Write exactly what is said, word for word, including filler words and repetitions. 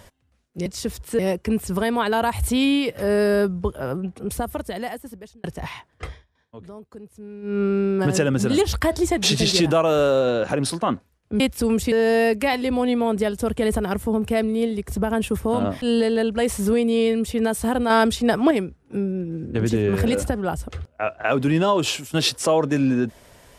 شفت كنت فريمون على راحتي مسافرت على اساس باش نرتاح دونك كنت مثلا مثلا ليش قالت لي مشيتي شي دار حريم السلطان مشيت ومشيت كاع لي مونيمون ديال تركيا اللي تنعرفوهم كاملين اللي كنت باغا نشوفهم آه. البلايص زوينين مشينا سهرنا مشينا المهم ما خليت حتى بلاصه عاودوا لينا واش شفنا شي تصاور ديال